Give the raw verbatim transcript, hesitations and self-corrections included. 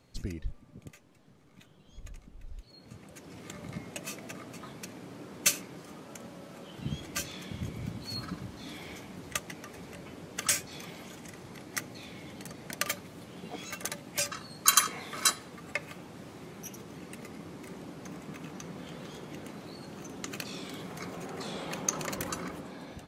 speed.